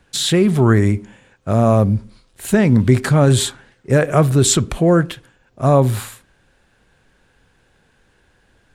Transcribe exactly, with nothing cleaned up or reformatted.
savory um, thing because of the support of